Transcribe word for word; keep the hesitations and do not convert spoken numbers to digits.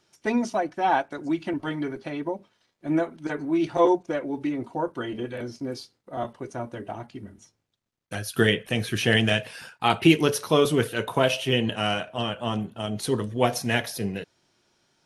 things like that that we can bring to the table, and that, that we hope that will be incorporated as NIST uh, puts out their documents. That's great. Thanks for sharing that. Uh, Pete, let's close with a question uh, on, on, on sort of what's next in the